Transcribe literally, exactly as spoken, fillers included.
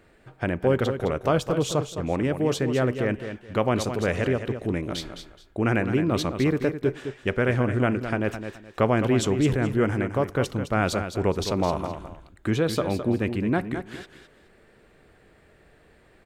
Hänen poikansa kuolee taistelussa, ja monien vuosien jälkeen Gawainista tulee herjattu kuningas. Kun hänen linnansa on piiritetty ja perhe on hylännyt hänet, Gawain riisuu vihreän vyön hänen katkaistun päänsä pudotessa maahan. Kyseessä on kuitenkin näky,